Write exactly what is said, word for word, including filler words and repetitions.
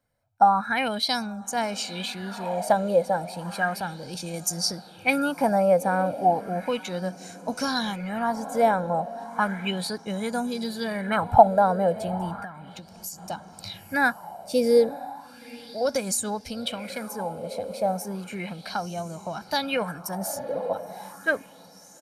呃，还有像在学习一些商业上、行销上的一些知识，哎，你可能也常我我会觉得，我、哦、看原来是这样哦，啊，有时有些东西就是没有碰到、没有经历到，你就不知道。那其实我得说，贫穷限制我们的想象是一句很靠腰的话，但又很真实的话。就